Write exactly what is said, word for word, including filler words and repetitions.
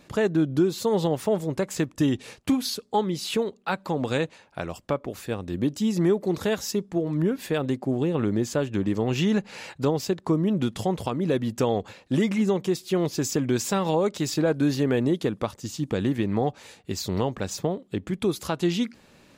Près de deux cents enfants vont accepter, tous en mission à Cambrai. Alors pas pour faire des bêtises, mais au contraire, c'est pour mieux faire découvrir le message de l'Évangile dans cette commune de trente-trois mille habitants. L'église en question, c'est celle de Saint-Roch et c'est la deuxième année qu'elle participe à l'événement et son emplacement est plutôt stratégique.